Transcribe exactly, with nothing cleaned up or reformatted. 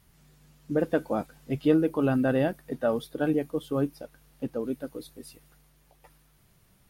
Bertakoak: ekialdeko landareak eta Australiako zuhaitzak eta uretako espezieak.